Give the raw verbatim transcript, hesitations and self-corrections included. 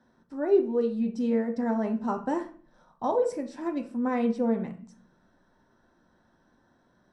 Bravely, you dear, darling papa, always contriving for my enjoyment.